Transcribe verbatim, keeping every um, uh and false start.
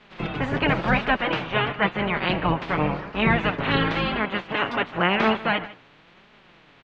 This is going to break up any junk that's in your ankle from years of pounding or just not much lateral side